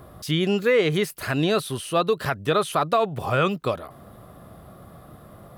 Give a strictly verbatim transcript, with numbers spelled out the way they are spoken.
ଚୀନରେ ଏହି ସ୍ଥାନୀୟ ସୁସ୍ୱାଦୁ ଖାଦ୍ୟର ସ୍ୱାଦ ଭୟଙ୍କର।